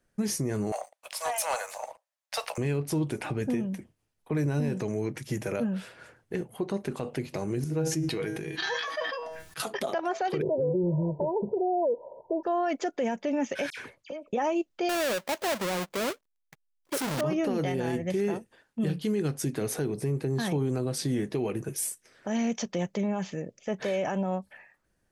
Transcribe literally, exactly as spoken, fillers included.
そうですね、あの、うちの妻にあの、ちょっと目をつぶって食べうん、てって、これ何やとうん、思うって聞いたら、うん。え、ホタテ買ってきたん珍しいって言われて、買った騙されてる。これ、面白い。すごい。ちょっとやってみます。え、え、焼いて、バターで焼いて、しそう、醤バターで油みたいなあ焼れですか？いて、うん。焼き目がついたら最後全体にはい。醤油流し入れて終わりです。えー、ちょっとやってみます。そうやって、あの、